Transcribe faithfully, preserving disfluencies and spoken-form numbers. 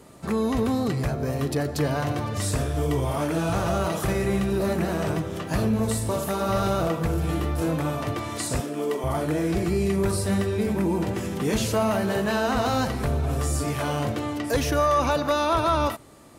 يا بجاجة صلوا على خير الأنام المصطفى بالتمام صلوا عليه وسلموا يشفع لنا يوم الزهام اشوها الباب